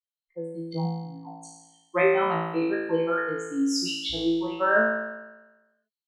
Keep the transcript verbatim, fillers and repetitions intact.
because they don't melt. Right now, my favorite flavor is the sweet chili flavor.